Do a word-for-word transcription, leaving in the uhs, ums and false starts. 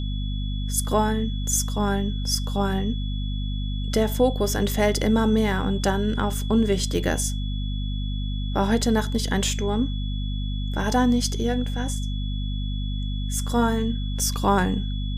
Scrollen, scrollen, scrollen. Der Fokus entfällt immer mehr und dann auf Unwichtiges. War heute Nacht nicht ein Sturm? War da nicht irgendwas? Scrollen, scrollen.